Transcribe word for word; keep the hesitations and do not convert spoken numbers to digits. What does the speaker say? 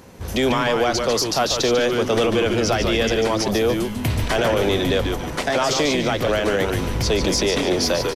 do my West Coast touch to it with a little bit of his ideas that he wants to do, I know what we need to do. And I'll shoot you like a rendering so you can see it and you say.